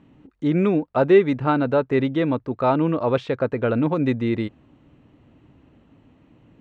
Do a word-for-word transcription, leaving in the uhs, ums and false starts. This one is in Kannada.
ಇನ್ನೂ ಅದೇ ವಿಧಾನದ ತೆರಿಗೆ ಮತ್ತು ಕಾನೂನು ಅವಶ್ಯಕತೆಗಳನ್ನು ಹೊಂದಿದ್ದೀರಿ.